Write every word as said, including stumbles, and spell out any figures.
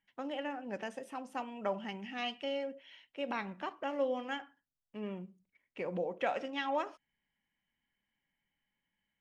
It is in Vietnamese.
Có nghĩa là người ta sẽ song song đồng hành hai cái cái bằng cấp đó luôn á. Ừm, kiểu bổ trợ cho nhau á.